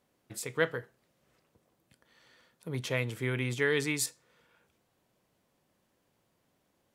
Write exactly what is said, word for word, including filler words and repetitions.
Stick Ripper. So let me change a few of these jerseys.